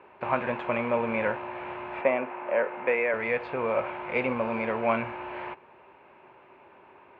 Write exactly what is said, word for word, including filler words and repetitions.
one hundred twenty millimeter fan bay area to a eighty millimeter one.